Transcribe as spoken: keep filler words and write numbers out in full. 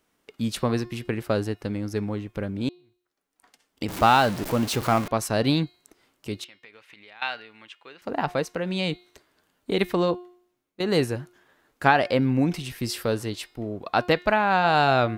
E tipo, uma vez eu pedi pra ele fazer também uns emojis pra mim. E pá, quando tinha o canal do Passarinho, que eu tinha pego afiliado e um monte de coisa, eu falei, ah, faz pra mim aí. E ele falou, beleza. Cara, é muito difícil de fazer, tipo, até pra...